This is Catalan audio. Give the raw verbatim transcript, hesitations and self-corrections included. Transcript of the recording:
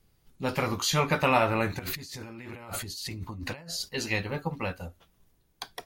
La traducció al català de la interfície del LibreOffice cinc punt tres és gairebé completa.